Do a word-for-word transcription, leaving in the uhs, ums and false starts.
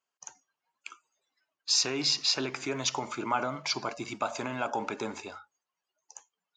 Seis selecciones confirmaron su participación en la competencia.